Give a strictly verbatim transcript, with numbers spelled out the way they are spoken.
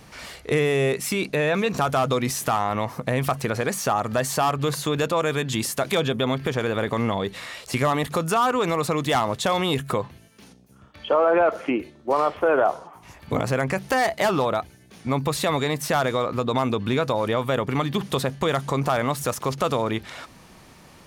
E, sì, è ambientata ad Oristano, e infatti la serie è sarda, è sardo il suo ideatore e regista, che oggi abbiamo il piacere di avere con noi. Si chiama Mirko Zaru e noi lo salutiamo. Ciao Mirko. Ciao ragazzi, buonasera. Buonasera anche a te. E allora, non possiamo che iniziare con la domanda obbligatoria, ovvero prima di tutto se puoi raccontare ai nostri ascoltatori